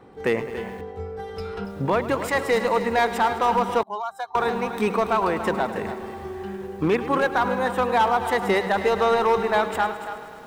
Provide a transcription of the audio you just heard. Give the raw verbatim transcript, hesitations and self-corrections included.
বৈঠক শেষে অধিনায়ক শান্ত অবশ্য খোলাসা করেননি কি কথা হয়েছে তাতে। মিরপুরে তামিমের সঙ্গে আলাপ শেষে জাতীয় দলের অধিনায়ক শান্ত